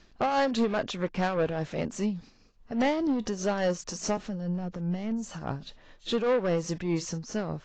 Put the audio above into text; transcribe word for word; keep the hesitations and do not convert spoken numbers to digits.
I'm too much of a coward, I fancy. A man who desires to soften another man's heart should always abuse himself.